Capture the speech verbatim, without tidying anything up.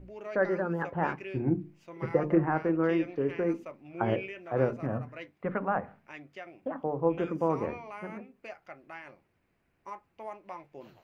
started on that path. Mm-hmm. If that could happen, Lauren, seriously, I, I don't, you know, different life. Yeah. Whole, whole different ballgame.